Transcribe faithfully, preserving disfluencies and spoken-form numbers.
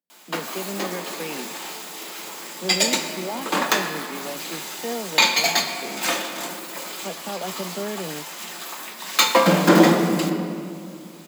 was given a reprieve. Released, she walked pleasantly while she still was relaxing. What felt like a burden